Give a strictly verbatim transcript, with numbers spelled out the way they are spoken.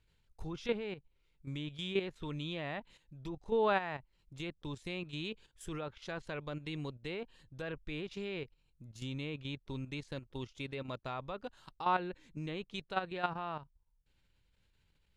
खुश हे? मिगी एह् सुनियै दुख होआ ऐ जे तुसें गी सुरक्षा सरबंधी मुद्दे दरपेश हे जि'नें गी तुं'दी संतुश्टी दे मताबक हल नेईं कीता गेआ हा।